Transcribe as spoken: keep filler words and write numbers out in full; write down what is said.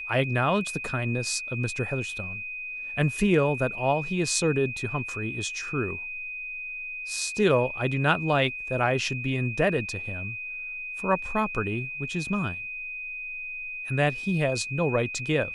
I acknowledge the kindness of Mister Heatherstone, and feel that all he asserted to Humphrey is true. Still, I do not like that I should be indebted to him for a property which is mine, and that he has no right to give.